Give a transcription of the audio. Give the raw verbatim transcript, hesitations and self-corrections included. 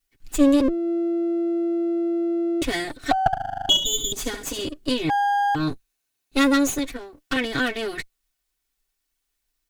今天晨相继一人死亡。亚当丝绸二零二六